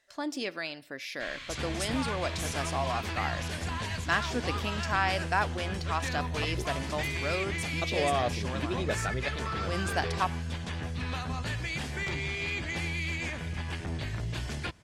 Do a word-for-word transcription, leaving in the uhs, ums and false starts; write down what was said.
Plenty of rain for sure, but the winds were what took us all off guard. Matched with the king tide, that wind tossed up waves that engulfed roads, beaches, and shorelines. Winds that topped